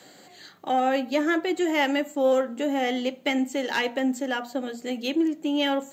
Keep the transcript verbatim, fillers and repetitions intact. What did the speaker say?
और यहाँ पे जो है हमें फोर जो है लिप पेंसिल, आई पेंसिल आप समझ लें ये मिलती हैं, और